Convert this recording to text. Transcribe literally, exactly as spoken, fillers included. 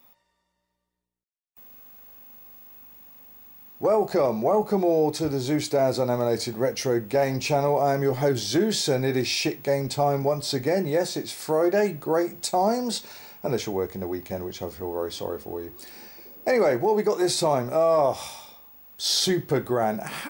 Welcome, welcome all to the Zeus Daz Unanimated Retro Game Channel. I am your host Zeus and it is shit game time once again. Yes, it's Friday, great times, unless you're working the weekend, which I feel very sorry for you. Anyway, what have we got this time? Oh, Super Gran.